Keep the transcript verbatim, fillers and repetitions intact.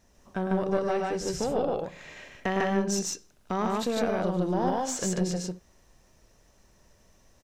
and what their life is for. And after a lot of loss and disappointment,